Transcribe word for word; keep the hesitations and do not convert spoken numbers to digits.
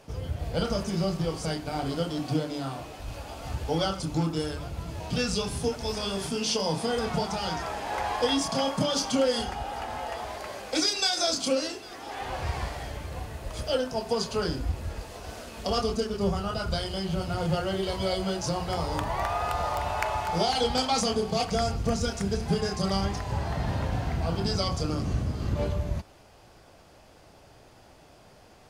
A lot of things just be upside down, you don't need to do anyhow. But we have to go there. Place your focus on your future, very important. It's compulsory. Is it necessary? Very compulsory. I'm about to take you to another dimension now. If you're ready, let me make some now. Where are the members of the band present in this building tonight? I'll be this afternoon.